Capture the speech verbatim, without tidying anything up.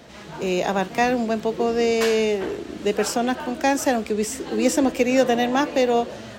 eh, abarcar un buen poco de, de personas con cáncer, aunque hubiésemos querido tener más, pero